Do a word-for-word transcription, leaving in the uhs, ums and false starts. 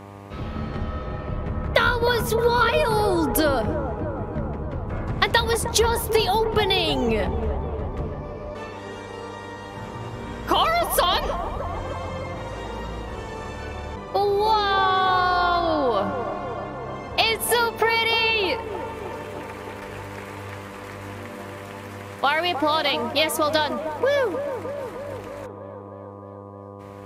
That was wild! And that was just the opening! Carl-san! Wow! It's so pretty! Why are we applauding? Yes, well done. Woo!